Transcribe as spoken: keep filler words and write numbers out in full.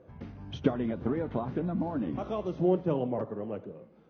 starting at three o'clock in the morning. I call this one telemarketer. I'm like, uh,